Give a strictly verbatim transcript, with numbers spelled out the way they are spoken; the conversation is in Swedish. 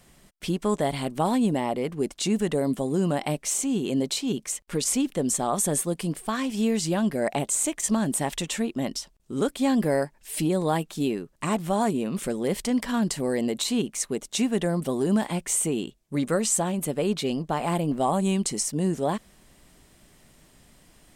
People that had volume added with Juvederm Voluma X C in the cheeks perceived themselves as looking five years younger at six months after treatment. Look younger, feel like you. Add volume for lift and contour in the cheeks with Juvederm Voluma X C. Reverse signs of aging by adding volume to smooth lash.